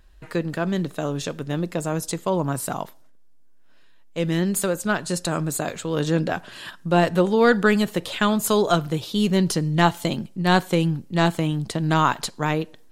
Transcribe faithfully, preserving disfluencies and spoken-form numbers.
I couldn't come into fellowship with them because I was too full of myself. Amen. So it's not just a homosexual agenda, but the Lord bringeth the counsel of the heathen to nothing, nothing, nothing to naught, right?